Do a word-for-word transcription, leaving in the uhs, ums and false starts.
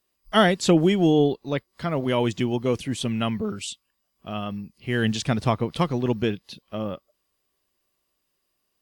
All right, so we will, like kind of we always do, we'll go through some numbers um, here and just kind of talk talk a little bit uh,